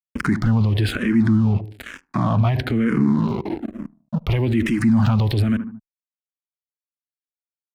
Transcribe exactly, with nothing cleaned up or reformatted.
majetkových prevodov, kde sa evidujú majetkové prevody tých vinohradov, to znamená